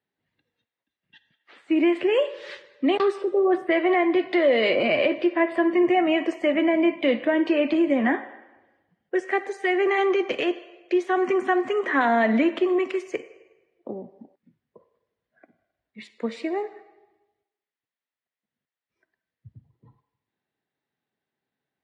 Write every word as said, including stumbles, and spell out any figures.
Seriously नहीं, उसको तो वो seven hundred eighty five something थे, मेरे तो सेवन हंड्रेड ट्वेंटी एट ही थे ना, उसका तो seven hundred eighty something something था, लेकिन मैं कैसे, ओह इट्स पॉसिबल।